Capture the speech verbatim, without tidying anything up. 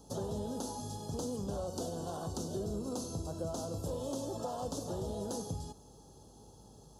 Baby, ain't nothing I can do. I got a thing about you, baby.